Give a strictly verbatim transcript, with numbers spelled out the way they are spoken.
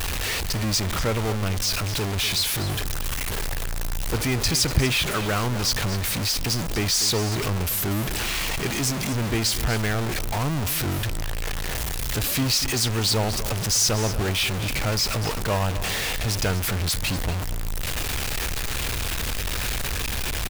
to these incredible nights of delicious food. But the anticipation around this coming feast isn't based solely on the food. It isn't even based primarily on the food. The feast is a result of the celebration because of what God has done for his people.